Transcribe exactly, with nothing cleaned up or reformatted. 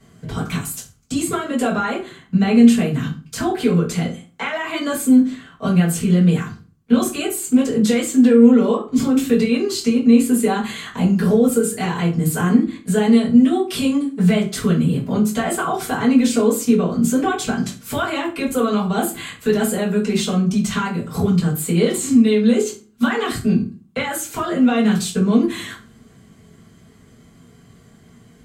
Podcast. Diesmal mit dabei Meghan Trainor, Tokyo Hotel, Ella Henderson und ganz viele mehr. Los geht's mit Jason Derulo und für den steht nächstes Jahr ein großes Ereignis an, seine No King Welttournee. Und da ist er auch für einige Shows hier bei uns in Deutschland. Vorher gibt's aber noch was, für das er wirklich schon die Tage runterzählt, nämlich Weihnachten. Er ist voll in Weihnachtsstimmung.